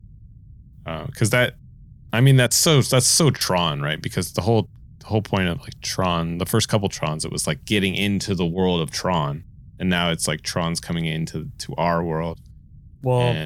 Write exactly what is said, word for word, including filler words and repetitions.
Because uh, that, I mean, that's so that's so Tron, right? Because the whole the whole point of like Tron, the first couple Trons, it was like getting into the world of Tron, and now it's like Tron's coming into to our world. Well, and